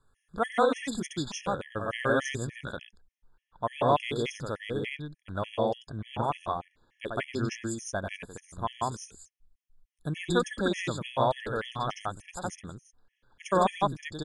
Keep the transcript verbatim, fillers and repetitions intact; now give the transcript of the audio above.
The violations we cover are very infinite. Our obligations are created, annulled, and modified by juries, benefits, and promises. And the interpretation of voluntary contract testaments, which are often